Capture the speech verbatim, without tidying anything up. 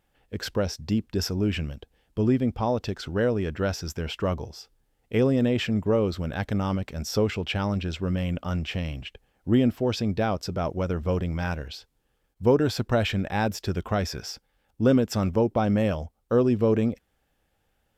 expressed deep disillusionment, believing politics rarely addresses their struggles. Alienation grows when economic and social challenges remain unchanged, reinforcing doubts about whether voting matters. Voter suppression adds to the crisis. Limits on vote by mail, early voting,